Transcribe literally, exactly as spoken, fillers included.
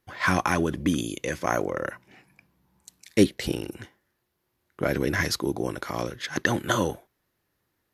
how I would be if I were eighteen, graduating high school, going to college. I don't know.